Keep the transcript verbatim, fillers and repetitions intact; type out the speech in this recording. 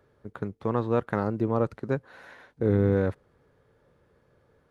كنت وانا صغير كان عندي مرض كده. آه،